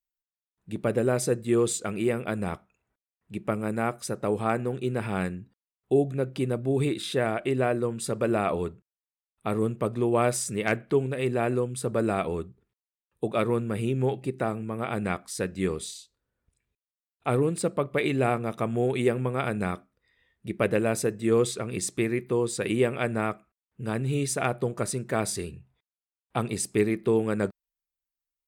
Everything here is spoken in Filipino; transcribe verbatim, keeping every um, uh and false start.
Gipadala sa Dios ang iyang anak, gipanganak sa tawhanong inahan, ug nagkinabuhi siya ilalom sa balaod, aron pagluwas ni adtong nailalom sa balaod, ug aron mahimo kitang mga anak sa Dios. Aron sa pagpaila nga kamo iyang mga anak, gipadala sa Dios ang Espiritu sa iyang anak nganhi sa atong kasing-kasing, ang Espiritu nga nag